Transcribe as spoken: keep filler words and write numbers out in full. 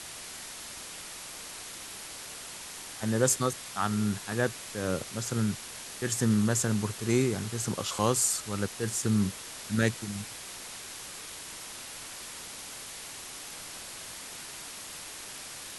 يعني رسم مثلا عن حاجات آه، مثلا ترسم مثلا بورتريه، يعني ترسم اشخاص ولا بترسم اماكن؟